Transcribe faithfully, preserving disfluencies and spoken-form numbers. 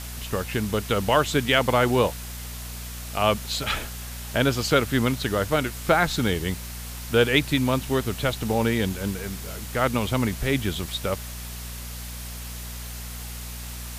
instruction. But uh, Barr said, yeah, but I will. Uh, so, and as I said a few minutes ago, I find it fascinating that eighteen months worth of testimony and, and, and God knows how many pages of stuff